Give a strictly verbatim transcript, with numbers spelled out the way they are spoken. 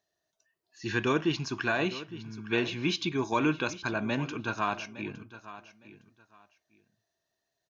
Sie verdeutlichen zugleich, welche wichtige Rolle das Parlament und der Rat spielen.